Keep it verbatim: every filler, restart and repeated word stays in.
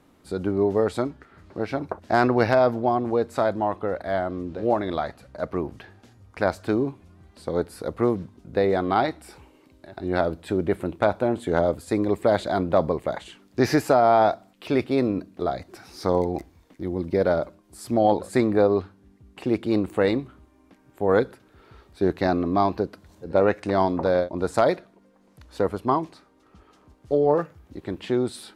It's a duo version, version. And we have one with side marker and warning light approved. Class two, so it's approved day and night. And you have two different patterns. You have single flash and double flash. This is a click-in light, so you will get a small single click-in frame for it. So you can mount it directly on the, on the side, surface mount. Or you can choose